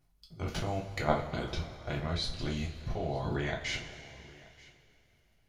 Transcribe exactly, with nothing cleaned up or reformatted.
The film garnered a mostly poor reaction.